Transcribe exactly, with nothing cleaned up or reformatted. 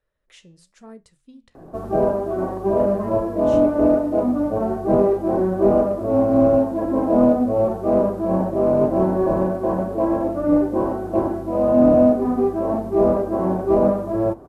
Actions tried to feed her.